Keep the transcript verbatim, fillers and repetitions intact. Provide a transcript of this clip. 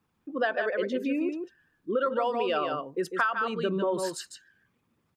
people that I've ever interviewed, Little Romeo is probably the most